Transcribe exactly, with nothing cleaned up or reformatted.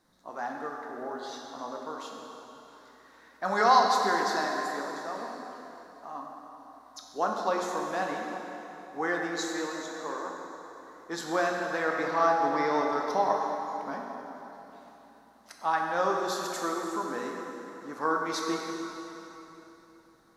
of anger towards another person. And we all experience angry feelings, don't we? Um, one place for many where these feelings occur is when they are behind the wheel of their car, right? I know this is true for me. You've heard me speak